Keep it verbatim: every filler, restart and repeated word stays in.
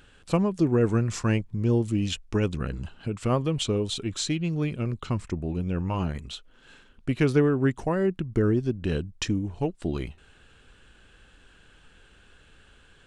Some of the Reverend Frank Milvey's brethren had found themselves exceedingly uncomfortable in their minds, because they were required to bury the dead too hopefully.